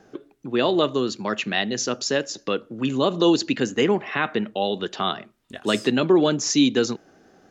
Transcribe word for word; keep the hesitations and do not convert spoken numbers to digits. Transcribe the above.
we all love those March Madness upsets, but we love those because they don't happen all the time. Yes. Like the number one seed doesn't